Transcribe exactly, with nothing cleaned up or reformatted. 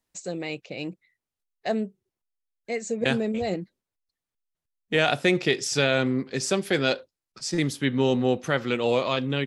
they're making. Um, it's a win-win-win. Yeah. yeah, I think it's um, it's something that seems to be more and more prevalent, or I know